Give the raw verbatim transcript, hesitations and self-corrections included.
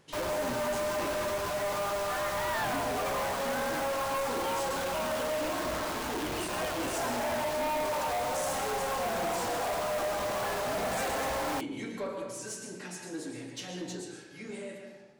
You've got existing customers who have challenges. You have